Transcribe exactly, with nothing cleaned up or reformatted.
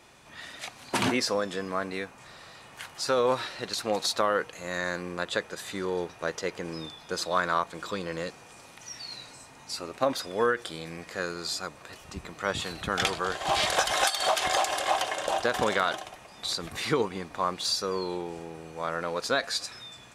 Diesel engine, mind you. So it just won't start, and I checked the fuel by taking this line off and cleaning it. So the pump's working because I hit decompression and turned over. Definitely got some fuel being pumped, so I don't know what's next.